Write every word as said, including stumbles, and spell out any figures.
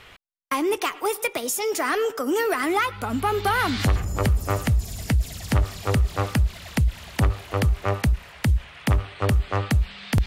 I'm the cat with the bass and drum, going around like bum bum bum.